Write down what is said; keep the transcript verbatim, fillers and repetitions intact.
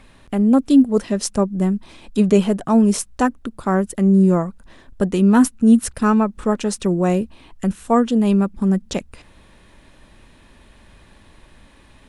and nothing would have stopped them if they had only stuck to cards and New York, but they must needs come up Rochester way and forge a name upon a check.